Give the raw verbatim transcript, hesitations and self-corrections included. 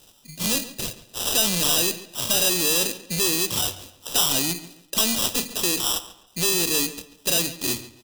Grŵp Llangau Chwaraewr Fydd dau Pan Sticus Ddwyraid Drewgi.